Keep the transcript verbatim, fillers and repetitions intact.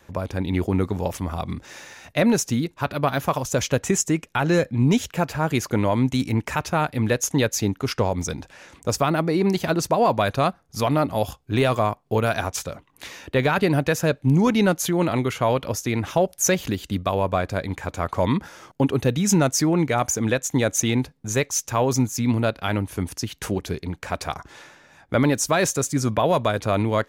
weiterhin in die Runde geworfen haben. Amnesty hat aber einfach aus der Statistik alle Nicht-Kataris genommen, die in Katar im letzten Jahrzehnt gestorben sind. Das waren aber eben nicht alles Bauarbeiter, sondern auch Lehrer oder Ärzte. Der Guardian hat deshalb nur die Nationen angeschaut, aus denen hauptsächlich die Bauarbeiter in Katar kommen. Und unter diesen Nationen gab es im letzten Jahrzehnt sechstausendsiebenhunderteinundfünfzig Tote in Katar. Wenn man jetzt weiß, dass diese Bauarbeiter nur